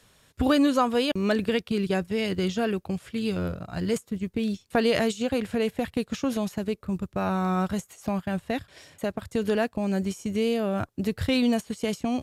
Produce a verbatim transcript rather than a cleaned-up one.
pourrait nous envahir malgré qu'il y avait déjà le conflit euh, à l'est du pays. Il fallait agir, il fallait faire quelque chose. On savait qu'on ne peut pas rester sans rien faire. C'est à partir de là qu'on a décidé euh, de créer une association